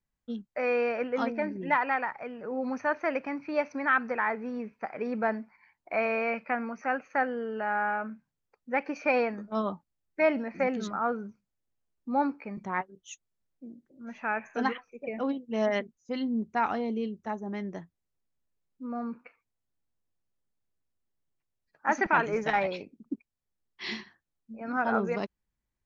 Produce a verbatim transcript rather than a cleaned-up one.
ايه. آه، اه اللي يا كان لهوي. لا لا لا ال- ومسلسل اللي كان فيه ياسمين عبد العزيز تقريبا. آه، كان مسلسل آه، زكي شان. اه. فيلم زكي فيلم شان. قصدي. ممكن. انت عايش. مش بس عارفة انا بيحكي حاسه كده. قوي ال- الفيلم بتاع ايا ليل بتاع زمان ده. ممكن. اسف اسف على على الازعاج. الازعاج. يا نهار خلاص ابيض. بقى.